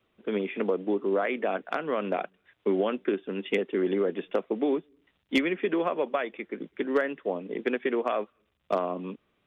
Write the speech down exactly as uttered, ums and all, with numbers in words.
information about both Ride That and Run That with one person here to really register for both. Even if you don't have a bike, you could, you could rent one. Even if you don't have um,